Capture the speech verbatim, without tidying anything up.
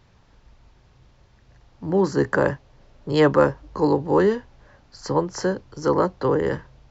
музыка небо голубое солнце золотое